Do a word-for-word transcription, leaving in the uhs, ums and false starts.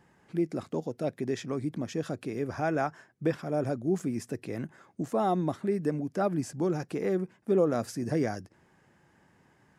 החליט לחתוך אותה כדי שלא יתמשך הכאב הלאה בחלל הגוף ויסתכן, ופעם מחליט דמוטב לסבול הכאב ולא להפסיד היד.